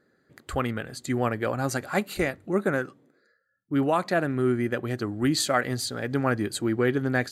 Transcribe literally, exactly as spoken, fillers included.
twenty minutes. Do you want to go? And I was like, I can't. We're going to, we walked out a movie that we had to restart instantly. I didn't want to do it. So we waited the next